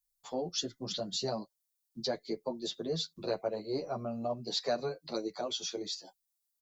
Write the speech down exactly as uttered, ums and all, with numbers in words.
fou circumstancial, ja que poc després reaparegué amb el nom d'Esquerra Radical Socialista.